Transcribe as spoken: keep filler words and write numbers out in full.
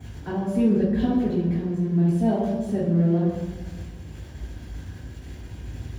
I'll see where the comforting comes in myself, said Marilla.